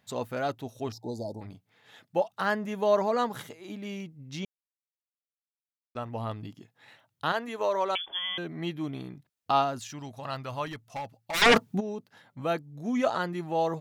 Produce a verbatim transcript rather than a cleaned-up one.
مسافرت تو خوش گذرونی. با اندی وارهول هم خیلی جین با هم دیگه. اندی وارهول میدونین از شروع کننده های پاپ آرت بود و گویا اندی وارهول